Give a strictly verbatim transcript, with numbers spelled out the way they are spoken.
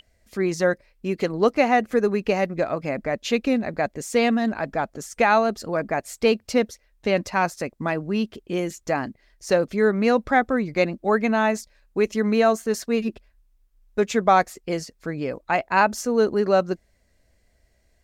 freezer. You can look ahead for the week ahead and go, okay, I've got chicken, I've got the salmon, I've got the scallops, oh, I've got steak tips. Fantastic. My week is done. So if you're a meal prepper, you're getting organized with your meals this week, ButcherBox is for you. I absolutely love the